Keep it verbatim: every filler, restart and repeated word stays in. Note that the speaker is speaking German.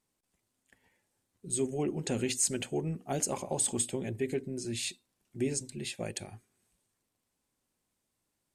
Sowohl Unterrichtsmethoden als auch Ausrüstung entwickelten sich wesentlich weiter.